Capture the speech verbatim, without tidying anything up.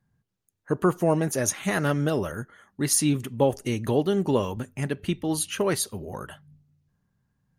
Her performance as Hannah Miller received both a Golden Globe and a People's Choice Award.